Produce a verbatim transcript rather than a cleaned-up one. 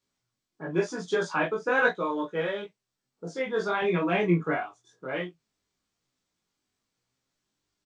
and this is just hypothetical, okay? Let's say designing a landing craft, right?